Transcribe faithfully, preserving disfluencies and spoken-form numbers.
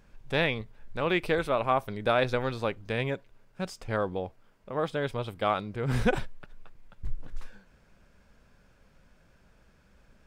Dang, nobody cares about Hoffman. He dies, and everyone's just like, dang it. That's terrible. The mercenaries must have gotten to him.